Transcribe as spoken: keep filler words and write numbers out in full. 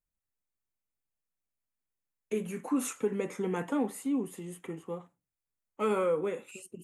Et du coup, je peux le mettre le matin aussi ou c'est juste que le soir? Euh, ouais, juste que le